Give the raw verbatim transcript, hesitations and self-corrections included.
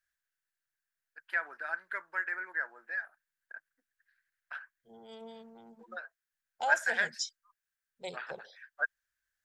क्या बोलते हैं, अनकंफर्टेबल को क्या बोलते हैं? असहज। बिल्कुल।